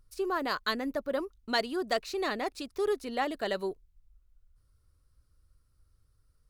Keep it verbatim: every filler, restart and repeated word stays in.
పశ్చిమాన అనంతపురం మరియు దక్షిణాన చిత్తూరు జిల్లాలు కలవు.